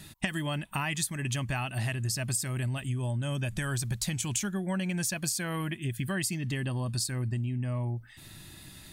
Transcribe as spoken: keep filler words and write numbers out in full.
Hey everyone, I just wanted to jump out ahead of this episode and let you all know that there is a potential trigger warning in this episode. If you've already seen the Daredevil episode, then you know